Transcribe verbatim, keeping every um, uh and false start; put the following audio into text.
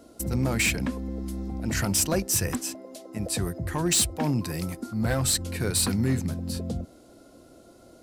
the motion and translates it into a corresponding mouse cursor movement.